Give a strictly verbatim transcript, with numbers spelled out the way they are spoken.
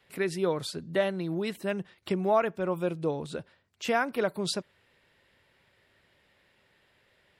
Crazy Horse, Danny Whitten, che muore per overdose. C'è anche la consapevolezza